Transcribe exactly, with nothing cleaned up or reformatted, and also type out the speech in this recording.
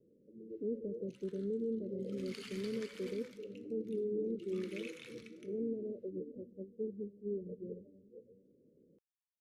imyidagaduro n'ibindi abantu bakina nacyo ko hiyongera nyamara ubutaka bwo ntibwiyongere